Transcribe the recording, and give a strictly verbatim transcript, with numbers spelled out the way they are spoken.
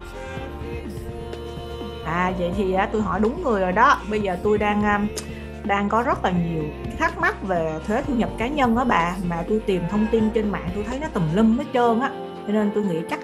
À vậy thì tôi hỏi đúng người rồi đó. Bây giờ tôi đang đang có rất là nhiều thắc mắc về thuế thu nhập cá nhân đó bà, mà tôi tìm thông tin trên mạng tôi thấy nó tùm lum hết trơn á, cho nên tôi nghĩ chắc